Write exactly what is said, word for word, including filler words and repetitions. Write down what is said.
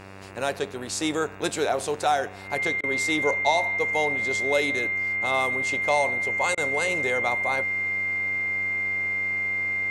And I took the receiver, literally, I was so tired, I took the receiver off the phone and just laid it um, when she called. And so finally I'm laying there about five